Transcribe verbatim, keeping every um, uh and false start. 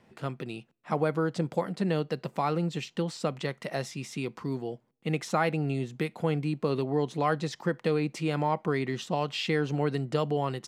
company. However, it's important to note that the filings are still subject to S E C approval. In exciting news, Bitcoin Depot, the world's largest crypto A T M operator, saw its shares more than double on its